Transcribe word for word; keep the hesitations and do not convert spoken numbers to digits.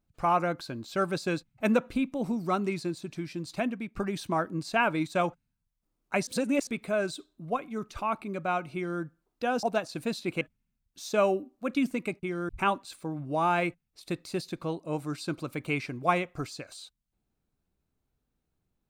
products and services. And the people who run these institutions tend to be pretty smart and savvy. So I say this because what you're talking about here does all that sophisticated. So what do you think here accounts for why statistical oversimplification, why it persists?